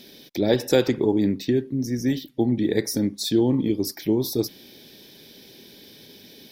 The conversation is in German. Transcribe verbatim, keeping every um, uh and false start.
Gleichzeitig orientierten sie sich um die Exemtion ihres Klosters